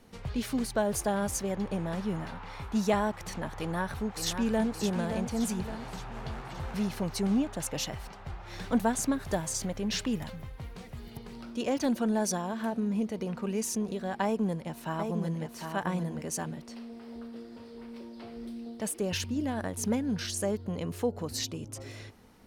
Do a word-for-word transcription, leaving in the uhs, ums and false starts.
Die Fußballstars werden immer jünger. Die Jagd nach den Nachwuchsspielern immer intensiver. Wie funktioniert das Geschäft? Und was macht das mit den Spielern? Die Eltern von Lazar haben hinter den Kulissen ihre eigenen Erfahrungen mit Vereinen gesammelt. Dass der Spieler als Mensch selten im Fokus steht,